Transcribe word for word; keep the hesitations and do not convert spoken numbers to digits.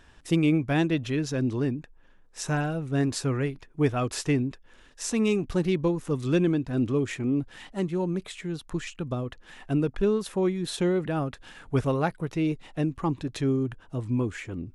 singing bandages and lint, salve and cerate without stint, singing plenty both of liniment and lotion, and your mixtures pushed about, and the pills for you served out with alacrity and promptitude of motion.